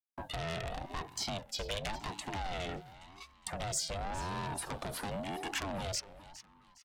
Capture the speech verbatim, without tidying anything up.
Type typique de tous les, tous les signes francophones du genre.